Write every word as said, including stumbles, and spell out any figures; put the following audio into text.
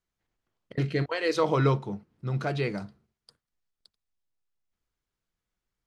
El que muere es ojo loco, nunca llega.